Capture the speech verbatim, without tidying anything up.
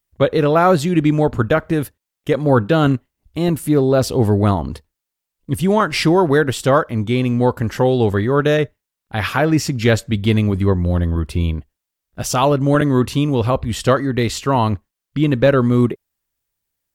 but it allows you to be more productive, get more done, and feel less overwhelmed. If you aren't sure where to start in gaining more control over your day, I highly suggest beginning with your morning routine. A solid morning routine will help you start your day strong, be in a better mood,